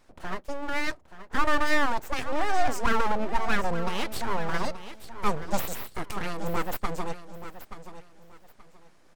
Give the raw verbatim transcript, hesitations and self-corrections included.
Parking lot? I don't know, it's not really as yellow when you get it out in natural light. Oh, this is the kind who never spends any, never spends any.